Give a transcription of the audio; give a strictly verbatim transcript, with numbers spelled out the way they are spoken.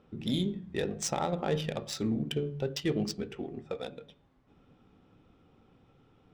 Wie werden zahlreiche absolute Datierungsmethoden verwendet?